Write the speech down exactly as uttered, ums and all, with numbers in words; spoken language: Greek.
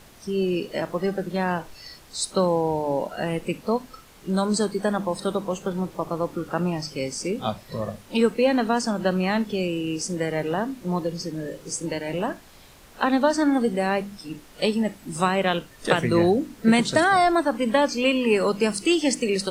από δύο παιδιά στο ε, TikTok. Νόμιζα ότι ήταν από αυτό το απόσπασμα του Παπαδόπουλου, καμία σχέση. Α, τώρα. Οι οποίοι ανεβάσαν, ο Νταμιάν και η Σιντερέλα, η μόντερη Σιντερέλα, ανεβάσαν ένα βιντεάκι, έγινε viral και παντού. Μετά έμαθα από την Dutch Lily ότι αυτή είχε στείλει στο